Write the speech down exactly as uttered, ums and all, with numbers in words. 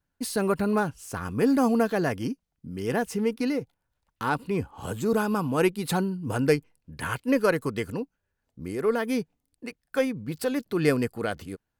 यस सङ्गठनमा सामेल नहुनका लागि मेरा छिमेकीले आफ्नी हजुरआमा मरेकी छन् भन्दै ढाँट्ने गरेको देख्नु मेरो लागि निकै विचलित तुल्याउने कुरा थियो।